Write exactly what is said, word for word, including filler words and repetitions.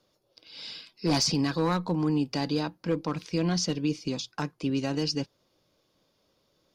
La sinagoga comunitaria proporciona servicios, actividades de